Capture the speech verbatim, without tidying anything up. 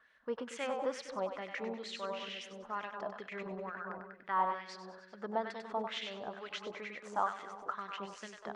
We can say at this point that dream distortion is the product of the dream work, that is, of the mental functioning of which the dream itself is the conscious symptom.